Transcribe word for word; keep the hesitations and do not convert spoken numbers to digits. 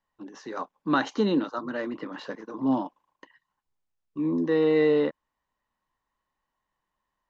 んですよ。まあ、しちにんの侍見てましたけども、んで、